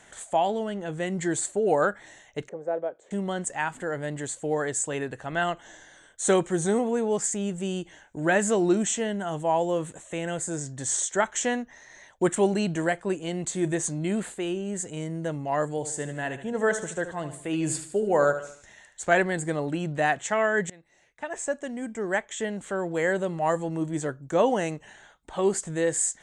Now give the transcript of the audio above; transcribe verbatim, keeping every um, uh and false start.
following Avengers four. It comes out about two months after Avengers four is slated to come out. So presumably we'll see the resolution of all of Thanos' destruction, which will lead directly into this new phase in the Marvel Cinematic Universe, which they're calling Phase four. Spider-Man's going to lead that charge and kind of set the new direction for where the Marvel movies are going post this